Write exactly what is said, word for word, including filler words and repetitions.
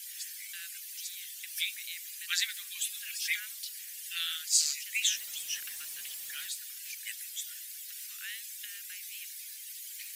Μαζί με τον Κώστα του Δήμου θα συζητήσουμε τους εκμεταλλευτικά στην